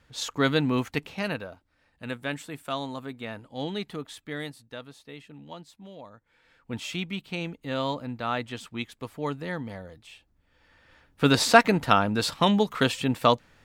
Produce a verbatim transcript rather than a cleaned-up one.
Scriven moved to Canada and eventually fell in love again, only to experience devastation once more when she became ill and died just weeks before their marriage. For the second time, this humble Christian felt